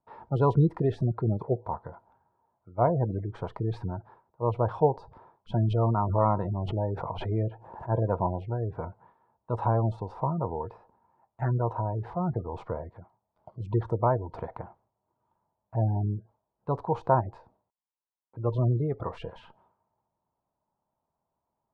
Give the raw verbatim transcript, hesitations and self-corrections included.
Maar zelfs niet-christenen kunnen het oppakken. Wij hebben de luxe als christenen dat als wij God, zijn Zoon, aanvaarden in ons leven als Heer en Redder van ons leven, dat Hij ons tot Vader wordt en dat Hij vaker wil spreken, ons dichterbij wil trekken. En dat kost tijd. Dat is een leerproces.